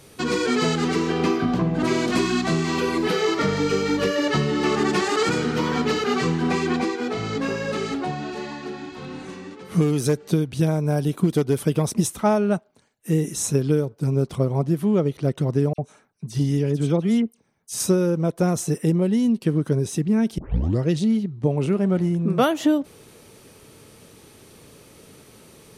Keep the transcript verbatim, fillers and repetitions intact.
Vous êtes bien à l'écoute de Fréquence Mistral et c'est l'heure de notre rendez-vous avec l'accordéon d'hier et d'aujourd'hui. Ce matin, c'est Emmeline que vous connaissez bien, qui est la régie. Bonjour Emmeline. Bonjour.